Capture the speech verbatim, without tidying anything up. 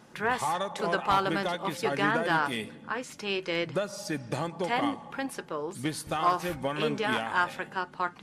address to the Parliament of Uganda, I stated ten principles of India-Africa partnership.